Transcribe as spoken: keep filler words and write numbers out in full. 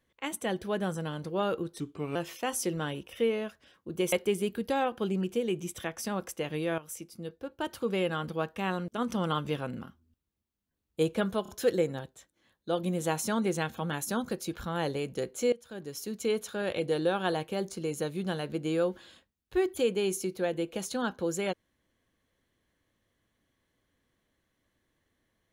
Installe-toi dans un endroit où tu pourras facilement écrire ou décide tes écouteurs pour limiter les distractions extérieures si tu ne peux pas trouver un endroit calme dans ton environnement. Et comme pour toutes les notes, l'organisation des informations que tu prends à l'aide de titres, de sous-titres et de l'heure à laquelle tu les as vues dans la vidéo peut t'aider si tu as des questions à poser.